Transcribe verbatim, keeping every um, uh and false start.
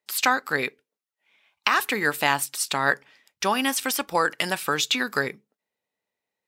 Start group. After your fast start, join us for support in the first year group.